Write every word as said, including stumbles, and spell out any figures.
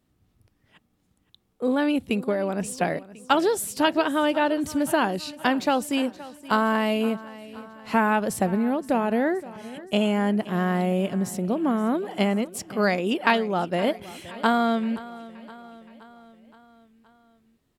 Let me think where I want to start. I'll just talk about how I got into massage. I'm Chelsea. I have a seven-year-old daughter, and I am a single mom, and it's great. I love it. Um,